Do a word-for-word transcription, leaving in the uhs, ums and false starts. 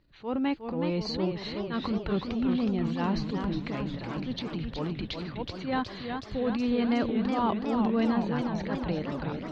Forme koje su nakon protivljenja zastupnika iz različitih političkih opcija podijeljene u dva odvojena zakonska prijedloga.